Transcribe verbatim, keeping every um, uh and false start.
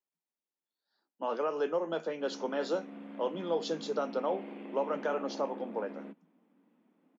Malgrat l'enorme feina escomesa, el mil nou-cents setanta-nou l'obra encara no estava completa.